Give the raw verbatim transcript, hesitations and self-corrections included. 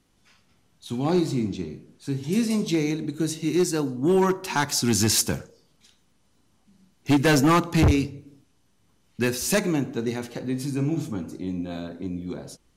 So why is he in jail? So he is in jail because he is a war tax resistor. He does not pay the segment that they have. This is a movement in uh, in U S